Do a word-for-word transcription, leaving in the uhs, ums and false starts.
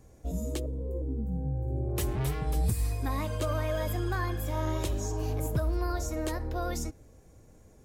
My boy was a montage, a slow motion love potion.